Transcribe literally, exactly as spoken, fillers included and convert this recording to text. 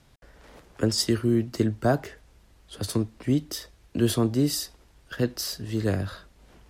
vingt-six rue Delbach, soixante-huit, deux cent dix, Retzwiller